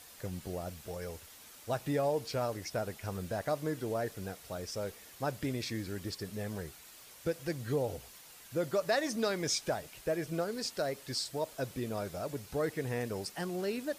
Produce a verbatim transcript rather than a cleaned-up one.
fucking blood boiled. Like the old Charlie started coming back. I've moved away from that place, so my bin issues are a distant memory. But the gore, the gore, that is no mistake. That is no mistake to swap a bin over with broken handles and leave it